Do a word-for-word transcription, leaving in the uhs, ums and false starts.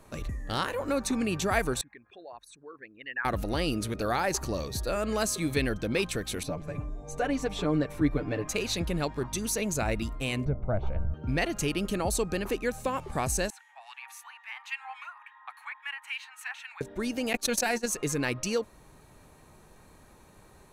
I don't know too many drivers who can pull off swerving in and out of lanes with their eyes closed, unless you've entered the Matrix or something. Studies have shown that frequent meditation can help reduce anxiety and depression. Meditating can also benefit your thought process, quality of sleep, and general mood. A quick meditation session with breathing exercises is an ideal